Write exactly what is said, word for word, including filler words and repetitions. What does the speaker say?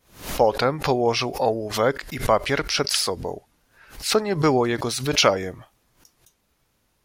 "Potem położył ołówek i papier przed sobą, co nie było jego zwyczajem."